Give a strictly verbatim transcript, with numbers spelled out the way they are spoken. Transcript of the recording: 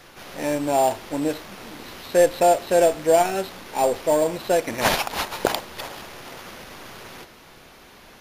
and uh, when this set, set up dries, I will start on the second half.